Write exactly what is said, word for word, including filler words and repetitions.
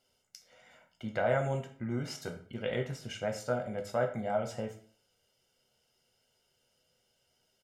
Die Diamond löste ihre älteste Schwester in der zweiten Jahreshälfte